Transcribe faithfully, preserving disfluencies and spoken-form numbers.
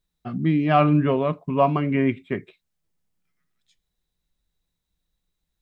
Yani bir yardımcı olarak kullanman gerekecek.